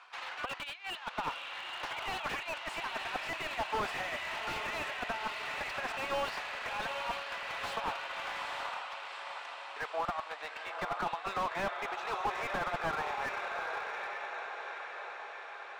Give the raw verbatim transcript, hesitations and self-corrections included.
बल्कि ये इलाका सीधे लोहड़ी और किसी आदाब से दिल महफूज है। इतने ज़्यादा एक्सप्रेस न्यूज़ कालम स्वागत। रिपोर्ट आपने देखी कि कमाल लोग हैं, अपनी बिजली खुद ही पैदा कर रहे हैं।